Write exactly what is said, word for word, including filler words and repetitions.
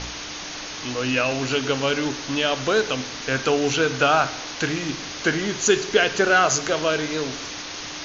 Но я уже говорю не об этом. Это уже, да, три, тридцать пять раз говорил.